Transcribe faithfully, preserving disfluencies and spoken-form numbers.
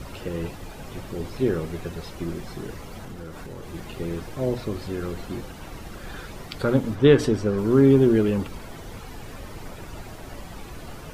k equals zero because the speed is zero. Therefore, E k is also zero here. So I think this is a really, really important